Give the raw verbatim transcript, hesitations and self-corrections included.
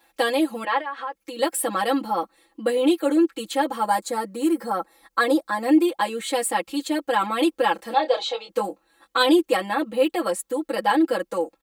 त्याने होणारा हा तिलक समारंभ बहिणीकडून तिच्या भावाच्या दीर्घ आणि आनंदी आयुष्यासाठीच्या प्रामाणिक प्रार्थना दर्शवितो आणि त्यांना भेटवस्तू प्रदान करतो.